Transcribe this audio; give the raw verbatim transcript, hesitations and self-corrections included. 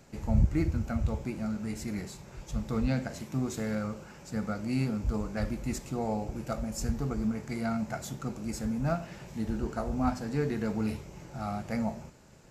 complete tentang topik yang lebih serius. Contohnya kat situ saya saya bagi untuk diabetes cure without medicine tu, bagi mereka yang tak suka pergi seminar, dia duduk kat rumah saja dia dah boleh uh, tengok.